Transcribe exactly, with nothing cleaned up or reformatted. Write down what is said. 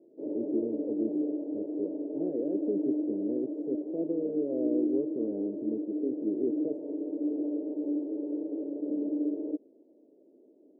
is doing a redirect. That's correct. All right, that's interesting. It's a clever uh, workaround to make you think you, you trust